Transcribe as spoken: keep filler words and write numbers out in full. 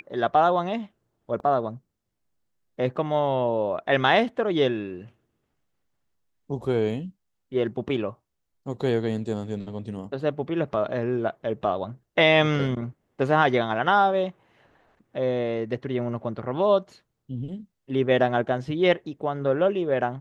La Padawan es, o el Padawan, es como el maestro y el, Ok, y el pupilo. ok, ok, entiendo, entiendo, continúa. Entonces el pupilo es pa- el, el Padawan. Ok. Em, entonces ah, llegan a la nave, eh, destruyen unos cuantos robots, Ujú. liberan al canciller y cuando lo liberan,